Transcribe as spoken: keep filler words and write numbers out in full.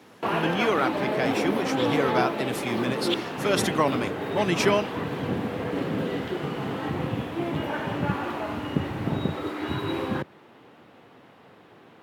Manure application, which we'll hear about in a few minutes. First, agronomy. Morning, Sean.